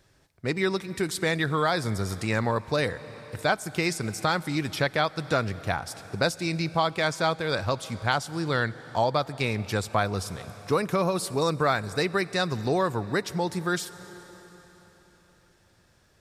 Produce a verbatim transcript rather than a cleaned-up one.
Maybe you're looking to expand your horizons as a D M or a player. If that's the case, then it's time for you to check out the Dungeon Cast, the best D and D podcast out there that helps you passively learn all about the game just by listening. Join co-hosts Will and Brian as they break down the lore of a rich multiverse